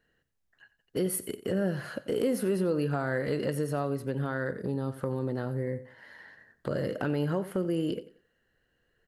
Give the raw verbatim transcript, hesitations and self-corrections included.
It's uh, it's it's really hard. It, as it's always been hard, you know, for women out here. But I mean, hopefully.